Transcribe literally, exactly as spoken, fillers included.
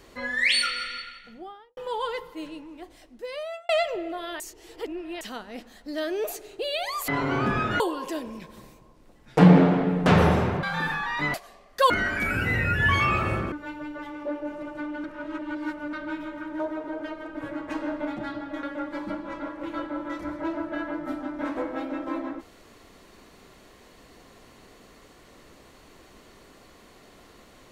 One more thing, bear in mind, Thailand is golden.